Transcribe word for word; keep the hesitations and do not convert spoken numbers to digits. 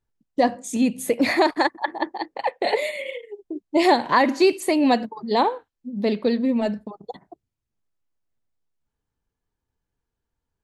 जगजीत सिंह। अरिजीत सिंह मत बोलना, बिल्कुल भी मत बोलना।